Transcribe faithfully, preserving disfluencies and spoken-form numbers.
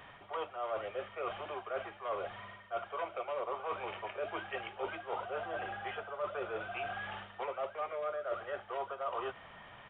Ujednávanie Mestského súdu v Bratislave, na ktorom sa malo rozhodnúť o prepustení obidvoch väznených z vyšetrovacej väzby, bolo naplánované na dnes do obeda o jednej